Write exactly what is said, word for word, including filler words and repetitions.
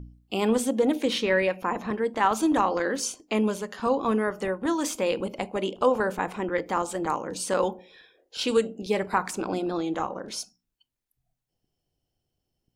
Anne was the beneficiary of five hundred thousand dollars and was the co-owner of their real estate with equity over five hundred thousand dollars. So she would get approximately a million dollars.